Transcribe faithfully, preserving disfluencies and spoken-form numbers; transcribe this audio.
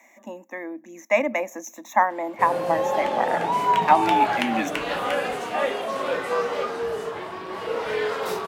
Looking through these databases to determine how diverse they were. How many images?